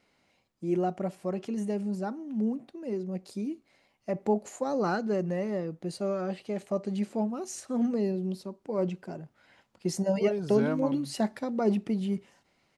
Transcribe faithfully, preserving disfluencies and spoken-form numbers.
E lá pra fora que eles devem usar muito mesmo. Aqui é pouco falado, é, né? O pessoal acha que é falta de informação mesmo, só pode, cara. Porque senão ia Pois todo é, mundo mano. se acabar de pedir.